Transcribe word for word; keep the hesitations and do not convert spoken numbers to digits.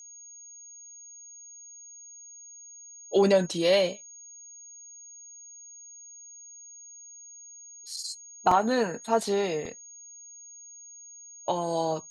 오 년 뒤에? 나는 사실 어